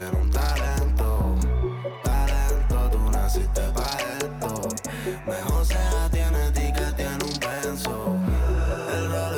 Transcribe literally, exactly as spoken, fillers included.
un talento, talento, tú naciste pa' esto. Mejor sea tiene ti que tiene un penso. El